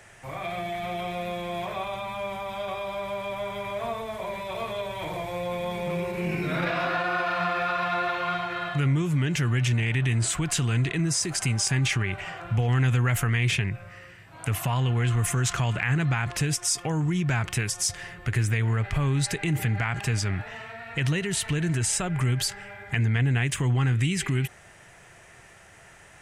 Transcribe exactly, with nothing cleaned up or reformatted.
The movement originated in Switzerland in the sixteenth century, born of the Reformation. The followers were first called Anabaptists or Rebaptists because they were opposed to infant baptism. It later split into subgroups, and the Mennonites were one of these groups.